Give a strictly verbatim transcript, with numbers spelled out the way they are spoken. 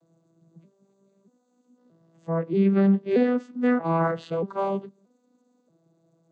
For even if there are so-called